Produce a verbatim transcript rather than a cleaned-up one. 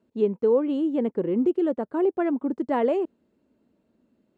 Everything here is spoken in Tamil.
என் தோழி எனக்கு ரெண்டு கிலோ தக்காளி பழம் குடுத்துட்டாளே.